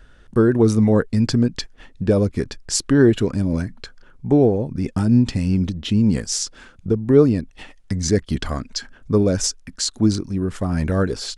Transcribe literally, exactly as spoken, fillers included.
Bird was the more intimate, delicate, spiritual intellect. Bull, the untamed genius, the brilliant executant, the less exquisitely refined artist.